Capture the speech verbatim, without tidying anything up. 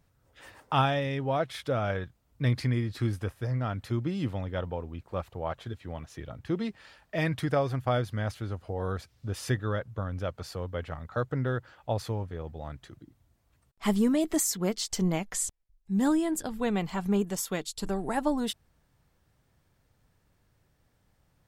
I watched uh, nineteen eighty-two's The Thing on Tubi. You've only got about a week left to watch it if you want to see it on Tubi. And two thousand five's Masters of Horror, The Cigarette Burns episode by John Carpenter, also available on Tubi. Have you made the switch to Knix? Millions of women have made the switch to the revolution.